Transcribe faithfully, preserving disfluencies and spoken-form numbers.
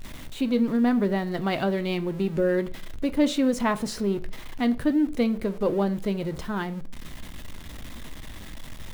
She didn't remember then that my other name would be Bird, because she was half asleep, and couldn't think of but one thing at a time.